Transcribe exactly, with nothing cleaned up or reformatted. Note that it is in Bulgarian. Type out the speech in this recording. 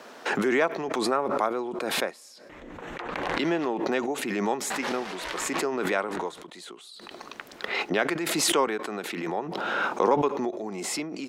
Вероятно познава Павел от Ефес. Именно от него Филимон стигнал до спасителна вяра в Господ Исус. Някъде в историята на Филимон робът му Унисим и